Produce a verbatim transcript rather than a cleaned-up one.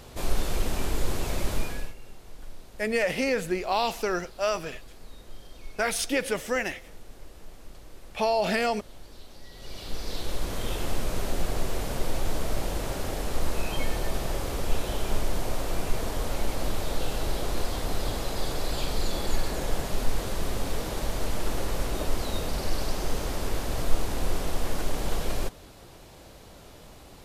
And yet he is the author of it. That's schizophrenic. Paul Helm.